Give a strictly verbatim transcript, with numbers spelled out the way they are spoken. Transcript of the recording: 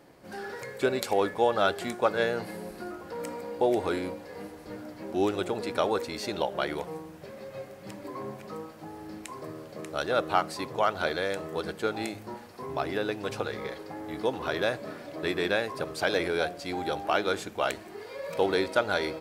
將啲菜乾啊、豬骨咧煲佢半個鐘至九個字先落米喎。嗱，因為拍攝關係咧，我就將啲米咧拎咗出嚟嘅。如果唔係咧，你哋咧就唔使理佢嘅，照樣擺佢喺雪櫃。到你真係